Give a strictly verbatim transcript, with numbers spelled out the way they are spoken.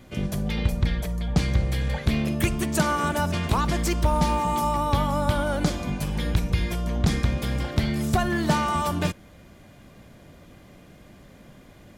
Greet the dawn of poverty born. For long